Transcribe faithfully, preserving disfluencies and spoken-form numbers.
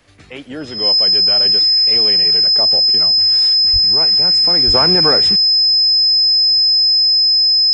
Eight years ago, if I did that, I just alienated a couple, you know. Right, that's funny, because I've never actually